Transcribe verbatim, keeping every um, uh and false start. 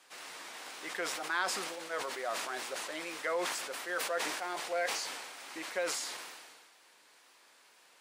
because the masses will never be our friends. The fainting goats, the fear-frightened complex, because